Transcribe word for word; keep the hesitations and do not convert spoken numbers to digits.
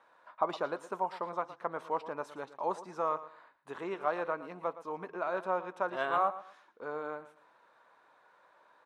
Habe ich ja letzte Woche schon gesagt, ich kann mir vorstellen, dass vielleicht aus dieser Drehreihe dann irgendwas so Mittelalter, ritterlich ja. war. Äh,